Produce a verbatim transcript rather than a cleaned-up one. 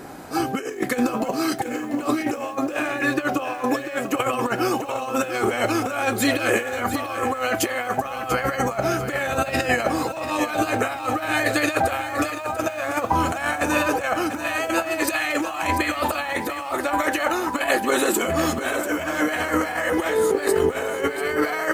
Making the ball, knocking on that in their tongue with their joy over all their hair. Then see the hair floating with a chair from everywhere. Feeling the air, oh, and the ground, raising the tag, leading to the hill, and then there, they say, why people think, talk, talk, chair, miss, miss, miss, miss, miss, miss, miss, miss, miss,